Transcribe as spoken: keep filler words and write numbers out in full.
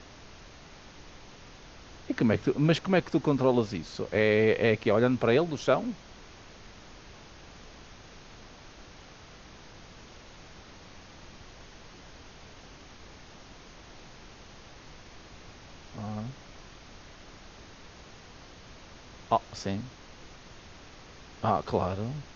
E como é que tu, mas como é que tu controlas isso? É, é aqui, olhando para ele do chão? Ah. Oh, sim. Ah, claro.